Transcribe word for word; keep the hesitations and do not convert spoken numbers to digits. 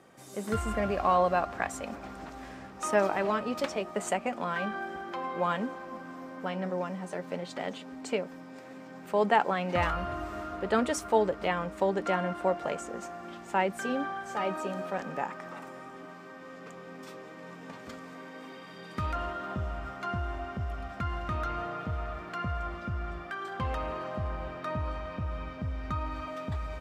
is this is going to be all about pressing. So I want you to take the second line, one, line number one has our finished edge, two, fold that line down, but don't just fold it down, fold it down in four places. Side seam, side seam, front and back.